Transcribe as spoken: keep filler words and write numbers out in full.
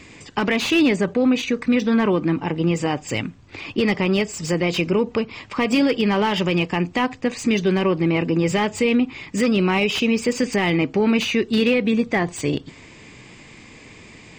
обращение за помощью к международным организациям. И, наконец, в задачи группы входило и налаживание контактов с международными организациями, занимающимися социальной помощью и реабилитацией.